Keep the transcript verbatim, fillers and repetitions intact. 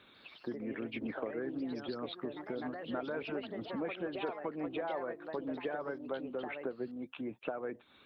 z tymi ludźmi chorymi i w związku z tym należy myśleć, że w poniedziałek, w poniedziałek będą już te wyniki całej